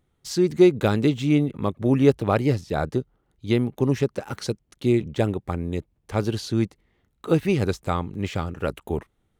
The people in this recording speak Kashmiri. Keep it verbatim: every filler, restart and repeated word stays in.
سۭتۍ گٔیہِ گاندھی جی یِن مقبولیت واریاہ زیادٕ، ییٚمۍ کنۄہ شیتھ اکسَتتھ کہِ جنگہٕ پننہِ تھزرٕ سۭتۍ کٲفی حدس تام نِشانہٕ رد کوٚر۔